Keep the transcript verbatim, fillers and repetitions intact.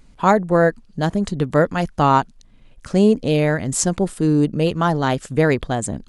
Hard work, nothing to divert my thought, clean air, and simple food made my life very pleasant.